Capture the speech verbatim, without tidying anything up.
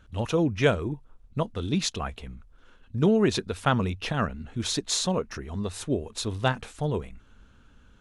Not old Joe, not the least like him, nor is it the family Charon who sits solitary on the thwarts of that following.